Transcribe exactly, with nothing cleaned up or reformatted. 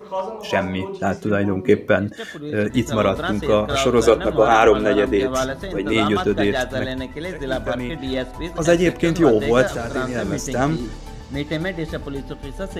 Semmi. Tehát tulajdonképpen, ö, itt Stavo maradtunk a a sorozatnak a transazione parlano più háromnegyedét, vagy prevalentemente négyötödét dell'ambasciata statunitense da megtekinteni. parte di S P, Az egyébként jó volt, tehát én élveztem. nei temeri della polizia